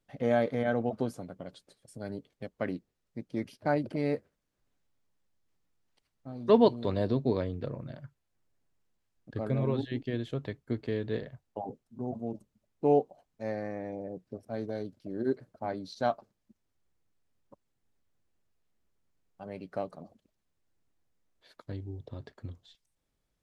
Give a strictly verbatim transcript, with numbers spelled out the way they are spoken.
エーアイ、エーアイ ロボットおじさんだから、ちょっとさすがに、やっぱり、できる機械系。ロボットね、どこがいいんだろうね。テクノロジー系でしょ、テック系で。ロボット、えー、っと、最大級、会社、アメリカかな。スカイウォーターテクノロジ